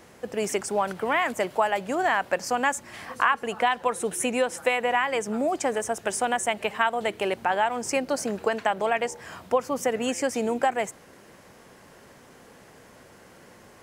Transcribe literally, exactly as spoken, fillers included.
three sixty-one Grants, el cual ayuda a personas a aplicar por subsidios federales. Muchas de esas personas se han quejado de que le pagaron ciento cincuenta dólares por sus servicios y nunca reciben